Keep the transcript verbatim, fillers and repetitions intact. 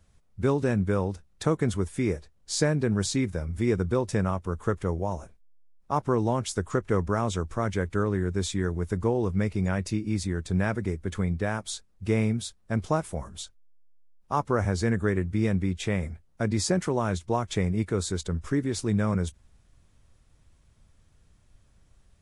Build and build, tokens with fiat, send and receive them via the built-in Opera crypto wallet. Opera launched the crypto browser project earlier this year with the goal of making I T easier to navigate between dApps, games, and platforms. Opera has integrated B N B Chain, a decentralized blockchain ecosystem previously known as